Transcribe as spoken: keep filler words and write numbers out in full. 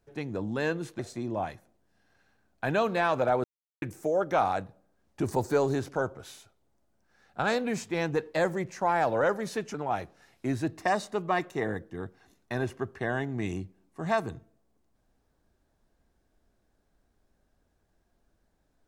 the lens to see life. I know now that I was created for God to fulfill His purpose. I understand that every trial or every situation in life is a test of my character and is preparing me for heaven.